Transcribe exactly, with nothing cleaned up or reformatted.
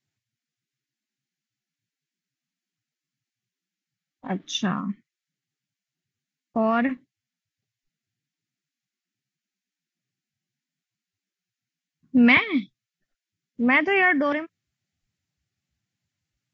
अच्छा। और मैं मैं तो यार डोरेमोन।